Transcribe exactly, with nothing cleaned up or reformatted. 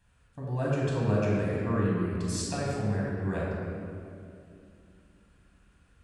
From ledger to ledger they hurry me to stifle my regret.